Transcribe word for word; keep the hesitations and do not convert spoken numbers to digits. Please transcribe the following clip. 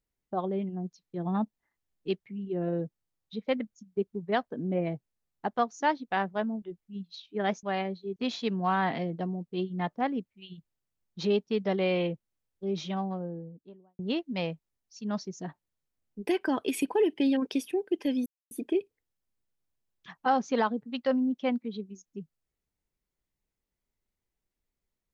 parler une langue différente. Et puis, euh, j'ai fait de petites découvertes, mais à part ça, j'ai pas vraiment depuis. Je suis restée, ouais, j'ai été chez moi, euh, dans mon pays natal, et puis j'ai été dans les régions, euh, éloignées, mais sinon, c'est ça. D'accord. Et c'est quoi le pays en question que tu as visité? Ah, c'est la République dominicaine que j'ai visitée.